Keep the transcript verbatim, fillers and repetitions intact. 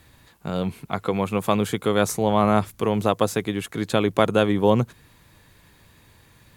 Um, ako možno fanúšikovia Slovana v prvom zápase, keď už kričali Pardaví von.